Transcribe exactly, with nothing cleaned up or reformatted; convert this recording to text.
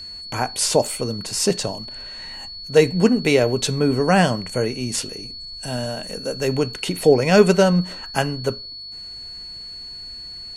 perhaps soft for them to sit on, they wouldn't be able to move around very easily. Uh, they would keep falling over them, and the